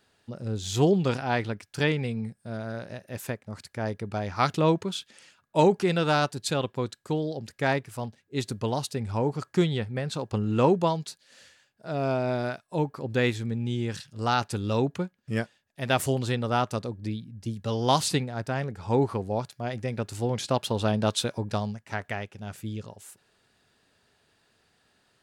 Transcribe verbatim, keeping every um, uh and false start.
uh, zonder eigenlijk training uh, effect nog te kijken bij hardlopers. Ook inderdaad hetzelfde protocol om te kijken van, is de belasting hoger? Kun je mensen op een loopband uh, ook op deze manier laten lopen? Ja. En daar vonden ze inderdaad dat ook die, die belasting uiteindelijk hoger wordt. Maar ik denk dat de volgende stap zal zijn dat ze ook dan gaan kijken naar vier of...